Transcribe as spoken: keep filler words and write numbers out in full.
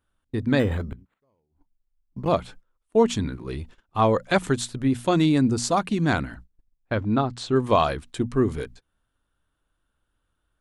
It may have been so. But, fortunately, our efforts to be funny in the Saki manner have not survived to prove it.